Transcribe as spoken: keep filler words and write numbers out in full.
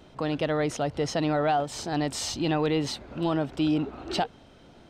Going to get a race like this anywhere else, and it's, you know, it is one of the cha